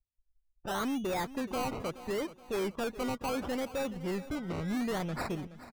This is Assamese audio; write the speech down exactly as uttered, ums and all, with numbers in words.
প্ৰাণ ব্যাকুল কৰাৰ স্বত্বেও পৰিকল্পনাকাৰীজনে তেওঁৰ ভুলটো মানি লোৱা নাছিল।